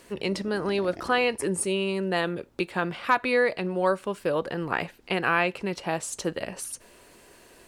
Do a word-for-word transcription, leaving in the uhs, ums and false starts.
intimately with clients and seeing them become happier and more fulfilled in life, and I can attest to this.